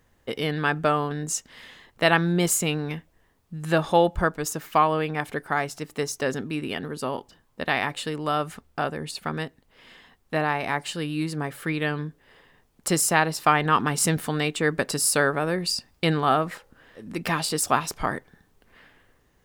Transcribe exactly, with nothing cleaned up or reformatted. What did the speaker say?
in my bones that I'm missing the whole purpose of following after Christ if this doesn't be the end result, that I actually love others from it, that I actually use my freedom to satisfy not my sinful nature, but to serve others in love. Gosh, this last part.